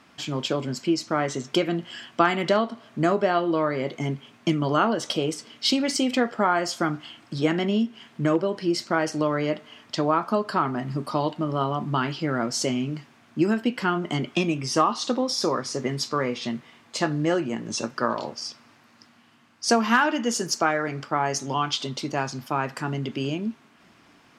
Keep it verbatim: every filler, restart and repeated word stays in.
National Children's Peace Prize is given by an adult Nobel laureate, and in Malala's case, she received her prize from Yemeni Nobel Peace Prize laureate Tawakkol Karman, who called Malala my hero, saying, "You have become an inexhaustible source of inspiration to millions of girls." So how did this inspiring prize launched in two thousand five come into being?